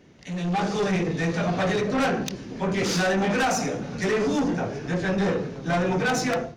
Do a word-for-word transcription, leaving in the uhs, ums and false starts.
en el marco de, de esta campaña electoral, porque la democracia que les gusta defender, la democracia